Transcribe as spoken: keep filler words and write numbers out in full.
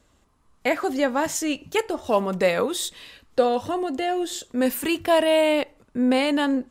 Έχω διαβάσει και το Homo Deus. Το Homo Deus με φρίκαρε με έναν